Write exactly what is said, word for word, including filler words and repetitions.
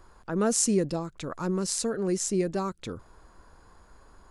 I must see a doctor. I must certainly see a doctor.